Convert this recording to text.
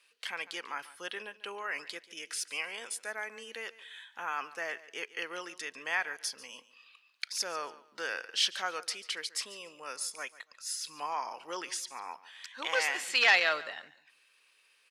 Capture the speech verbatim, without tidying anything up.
kind of get my foot in the door and get the experience that I needed, um, that it, it really didn't matter to me. So the Chicago teachers team was like small, really small. Who and was the C I O then?